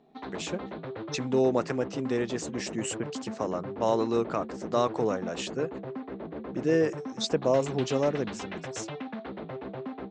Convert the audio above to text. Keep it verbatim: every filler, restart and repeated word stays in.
beşe. Şimdi o matematiğin derecesi düştü yüz kırk iki falan. Bağlılığı kalktı. Daha kolaylaştı. Bir de işte bazı hocalar da bizim biliriz.